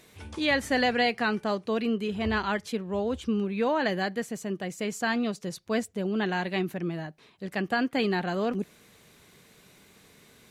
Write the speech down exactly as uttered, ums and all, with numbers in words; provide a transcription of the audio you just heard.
Y el célebre cantautor indígena Archie Roach murió a la edad de sesenta y seis años después de una larga enfermedad. El cantante y narrador